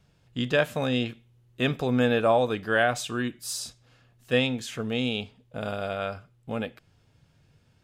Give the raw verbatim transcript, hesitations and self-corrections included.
you definitely implemented all the grassroots things for me uh, when it